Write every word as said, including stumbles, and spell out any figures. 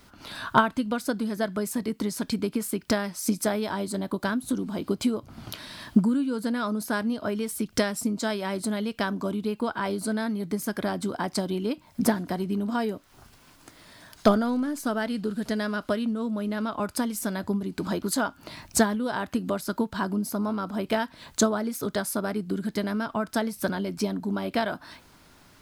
आर्थिक वर्ष दुई हजार बैसठी त्रिसठीदेखि सिक्टा सिँचाइ आयोजनाको काम सुरु भएको थियो। गुरु योजना अनुसार नै अहिले सिक्टा सिँचाइ आयोजनाले काम गरिरहेको आयोजना निर्देशक राजु आचार्यले जानकारी दिनुभयो। तनहुँमा सवारी दुर्घटनामा परि नौ महिनामा अडचालिस जनाको मृत्यु भएको छ। चालु आर्थिक वर्षको फागुनसम्ममा भएका चौवालिसवटा सवारी दुर्घटनामा अडचालिस जनाले ज्यान गुमाएका र